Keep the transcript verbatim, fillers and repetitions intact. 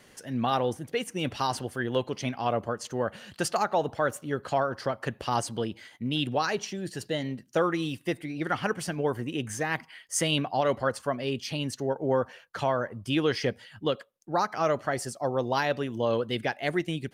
and models, it's basically impossible for your local chain auto parts store to stock all the parts that your car or truck could possibly need. Why choose to spend thirty, fifty, even one hundred percent more for the exact same auto parts from a chain store or car dealership? Look, Rock Auto prices are reliably low. They've got everything you could